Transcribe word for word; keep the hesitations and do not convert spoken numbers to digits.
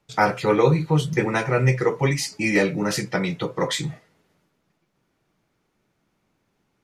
arqueológicos de una gran necrópolis y de algún asentamiento próximo.